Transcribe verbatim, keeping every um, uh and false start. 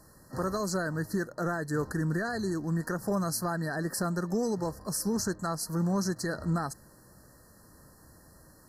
Продолжаем эфир радио Крим Реалии. У микрофона с вами Александр Голубов. Слушать нас вы можете нас